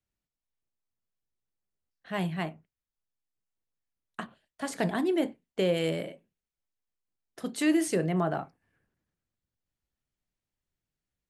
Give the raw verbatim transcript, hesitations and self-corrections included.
はいはい。あ、確かにアニメって途中ですよね、まだ。